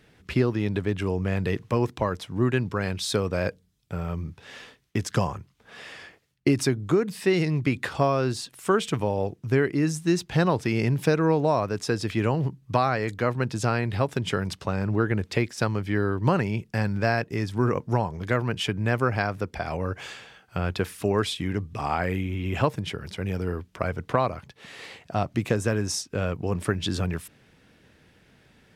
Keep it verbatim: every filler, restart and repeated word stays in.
peel the individual mandate, both parts, root and branch, so that um, it's gone. It's a good thing because, first of all, there is this penalty in federal law that says if you don't buy a government-designed health insurance plan, we're going to take some of your money, and that is wrong. The government should never have the power uh, to force you to buy health insurance or any other private product uh, because that is uh, well infringes on your